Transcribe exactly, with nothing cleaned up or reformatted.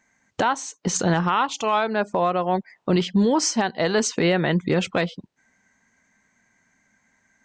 Das ist eine haarsträubende Forderung, und ich muss Herrn Elles vehement widersprechen.